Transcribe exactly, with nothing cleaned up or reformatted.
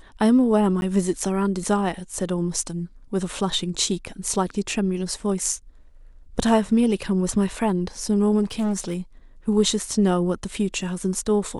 "I am aware my visits are undesired," said Ormiston, with a flushing cheek and slightly tremulous voice, "but I have merely come with my friend, Sir Norman Kingsley, who wishes to know what the future has in store for